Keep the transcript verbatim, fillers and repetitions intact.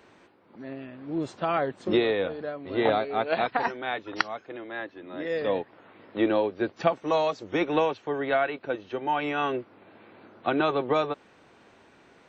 Man, we was tired too. Yeah, yeah, I, I, I can imagine, you know, I can imagine. Like, yeah. So, you know, the tough loss, big loss for Riyadi, because Jamar Young, another brother.